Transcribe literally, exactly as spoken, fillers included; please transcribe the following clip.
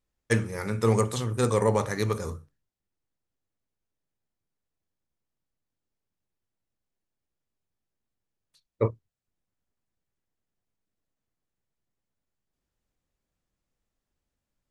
حلو، يعني انت لو ما جربتهاش قبل كده جربها هتعجبك قوي. طب